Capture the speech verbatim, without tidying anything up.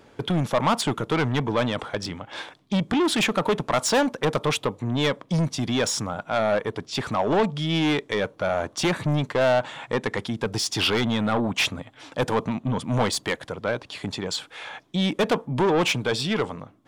ту информацию, которая мне была необходима. И плюс еще какой-то процент – это то, что мне интересно. Это технологии, это техника, это какие-то достижения научные. Это вот ну, мой спектр, да, таких интересов. И это было очень дозировано.